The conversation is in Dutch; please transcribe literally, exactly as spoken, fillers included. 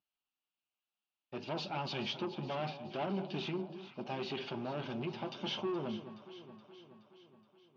Het was aan zijn stoppenbaard duidelijk te zien dat hij zich vanmorgen niet had geschoren.